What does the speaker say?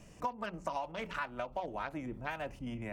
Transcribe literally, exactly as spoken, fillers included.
ก็มันซ้อมไม่ทันแล้วเปล่าวะสี่สิบห้านาทีเนี่ย